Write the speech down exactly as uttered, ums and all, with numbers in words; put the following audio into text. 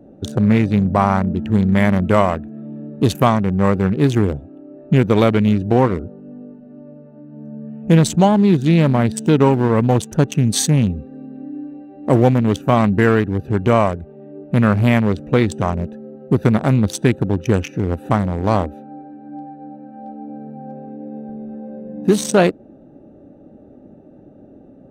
This amazing bond between man and dog is found in northern Israel, near the Lebanese border. In a small museum, I stood over a most touching scene. A woman was found buried with her dog, and her hand was placed on it with an unmistakable gesture of final love. This site